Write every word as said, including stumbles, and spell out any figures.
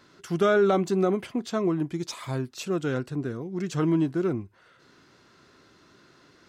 두 달 남짓 남은 평창 올림픽이 잘 치러져야 할 텐데요. 우리 젊은이들은